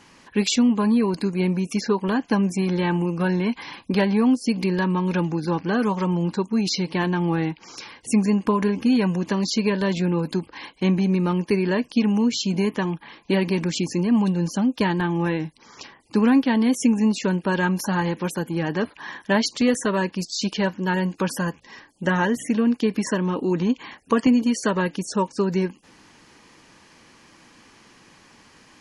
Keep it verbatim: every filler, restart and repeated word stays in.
Rikshung bangi otu B M B tisokla tamzi liamu golle galyong sik dilla mangrambu zobla rogramung topu ishe kanangwe singzin powdel ki yambutang shigala juno tup M B mimang terila kirmu shide tang yarge doshisine mundun sang kanangwe Durang kyane singzin shwan param sahaya Prasad Yadav Rashtriya Sabha ki Chikhav Narayan Prasad Dahal Silon K P Sharma Oli Pratinidhi Sabha ki Chokcho Dev